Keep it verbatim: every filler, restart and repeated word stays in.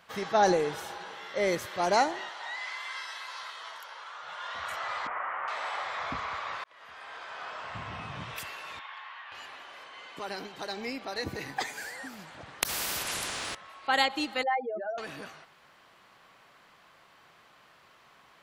Principales es para... Para, para mí parece. Para ti, Pelayo. Ya lo veo.